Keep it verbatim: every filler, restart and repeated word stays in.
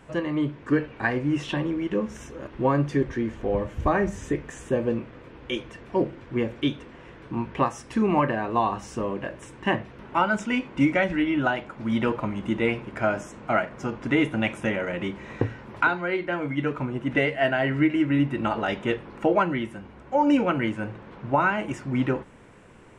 Gotten any good Ivy's shiny Weedles? Uh, one, two, three, four, five, six, seven, eight. Oh, we have eight. Plus two more that I lost, so that's ten. Honestly, do you guys really like Weedle Community Day? Because, alright, so today is the next day already. I'm already done with Weedle Community Day and I really, really did not like it. For one reason. Only one reason. Why is Weedle